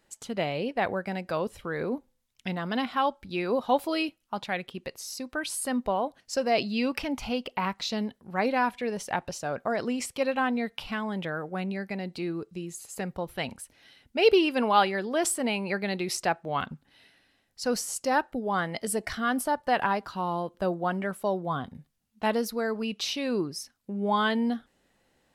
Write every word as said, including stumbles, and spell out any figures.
today that we're going to go through, and I'm going to help you. Hopefully, I'll try to keep it super simple so that you can take action right after this episode, or at least get it on your calendar when you're going to do these simple things. Maybe even while you're listening, you're going to do step one. So step one is a concept that I call the wonderful one. That is where we choose one